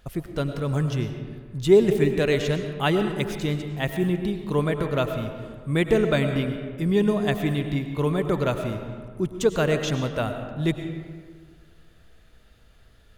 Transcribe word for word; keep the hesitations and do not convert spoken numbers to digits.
अफिक तंत्र म्हणजे gel filtration, ion exchange ॲफिनिटी chromatography, metal binding, immuno ॲफिनिटी chromatography, उच्च कार्यक्षमता लिक